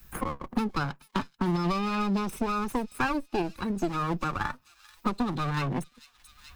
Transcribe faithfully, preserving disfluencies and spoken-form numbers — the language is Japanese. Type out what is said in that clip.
なんか、あ、あの、恋愛で幸せちゃうっていう感じの歌はほとんどないです。